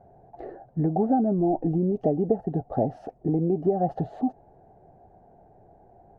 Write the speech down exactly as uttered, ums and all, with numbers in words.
Le gouvernement limite la liberté de presse, les médias restent sans